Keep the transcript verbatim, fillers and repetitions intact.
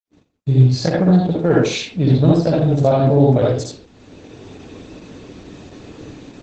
The Sacramento Perch is one seventh valuable by its